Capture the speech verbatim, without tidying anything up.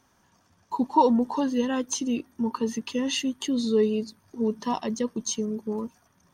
Kuko umukozi yari akiri mu kazi kenshi, Cyuzuzo yihuta ajya gukingura.